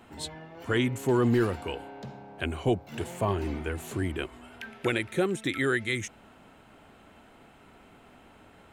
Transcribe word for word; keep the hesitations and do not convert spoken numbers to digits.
prayed for a miracle, and hoped to find their freedom. When it comes to irrigation,